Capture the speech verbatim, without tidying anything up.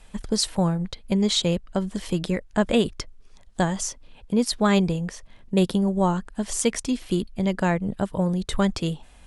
was formed in the shape of the figure of eight, thus, in its windings, making a walk of sixty feet in a garden of only twenty.